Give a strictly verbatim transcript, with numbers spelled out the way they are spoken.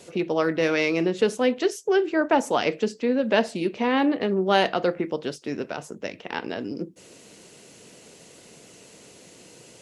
people are doing. And it's just like, just live your best life. Just do the best you can and let other people just do the best that they can. And